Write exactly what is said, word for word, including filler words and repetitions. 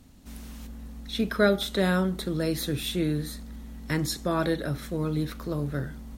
She crouched down to lace her shoes and spotted a four-leaf clover.